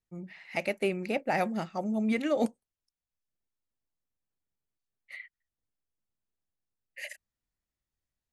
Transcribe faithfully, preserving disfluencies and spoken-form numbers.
hai cái tim ghép lại không hả, không không dính luôn.